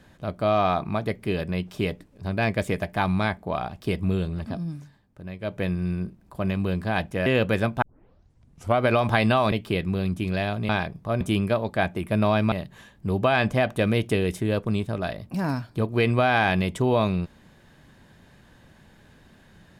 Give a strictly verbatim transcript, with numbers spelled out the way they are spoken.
แล้วก็มักจะเกิดในเขตทางด้านเกษตรกรรมมากกว่าเขตเมืองนะครับเพราะนั้นก็เป็นคนในเมืองเขาอาจจะเจอไปสัมผัสสภาพแวดล้อมภายนอกในเขตเมืองจริงแล้วเนี่ยเพราะจริงก็โอกาสติดก็น้อยมากหนูบ้านแทบจะไม่เจอเชื้อพวกนี้เท่าไหร่ยกเว้นว่าในช่วง